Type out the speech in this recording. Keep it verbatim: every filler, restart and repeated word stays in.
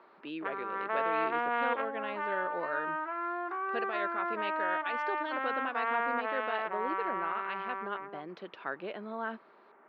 B regularly, whether you use a pill organizer or put it by your coffee maker. I still plan to put them by my coffee maker, but believe it or not, I have not been to Target in the last